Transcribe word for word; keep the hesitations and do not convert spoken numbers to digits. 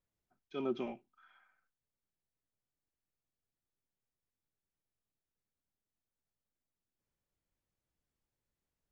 就那种。